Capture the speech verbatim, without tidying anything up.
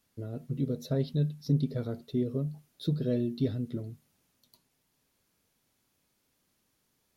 Und überzeichnet sind die Charaktere, zu grell die Handlung.